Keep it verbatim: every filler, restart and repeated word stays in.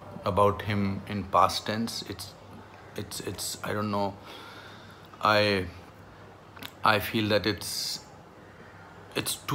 about him in past tense. It's, it's, it's, I don't know. I, I feel that it's, it's too